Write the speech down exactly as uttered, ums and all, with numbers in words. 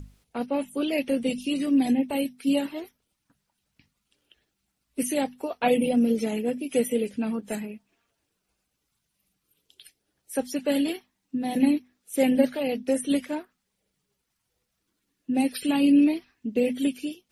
अब आप वो लेटर देखिए जो मैंने टाइप किया है, इससे आपको आइडिया मिल जाएगा कि कैसे लिखना होता है। सबसे पहले मैंने सेंडर का एड्रेस लिखा, नेक्स्ट लाइन में डेट लिखी,